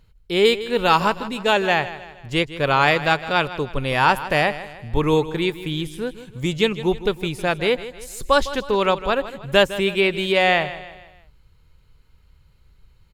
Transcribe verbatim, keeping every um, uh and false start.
एह् इक राहत दी गल्ल ऐ जे कराए दा घर तुप्पने आस्तै ब्रोकरी फीस विजन गुप्त फीसा दे स्पश्ट तौरा पर दस्सी गेदी ऐ।